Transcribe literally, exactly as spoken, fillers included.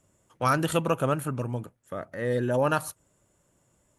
وعندي خبرة كمان في البرمجة، فلو انا